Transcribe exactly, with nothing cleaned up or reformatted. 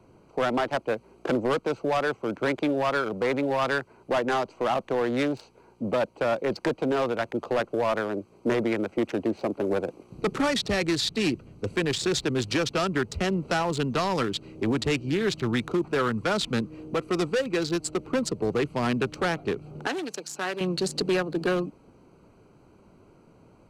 where I might have to convert this water for drinking water or bathing water. Right now it's for outdoor use, but uh, it's good to know that I can collect water and maybe in the future do something with it. The price tag is steep. The finished system is just under ten thousand dollars. It would take years to recoup their investment, but for the Vegas, it's the principle they find attractive. I think it's exciting just to be able to go